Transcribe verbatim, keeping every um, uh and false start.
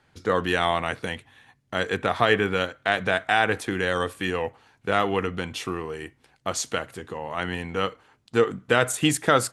Darby Allin, I think, uh, at the height of the at that Attitude Era feel, that would have been truly a spectacle. I mean, the the that's he's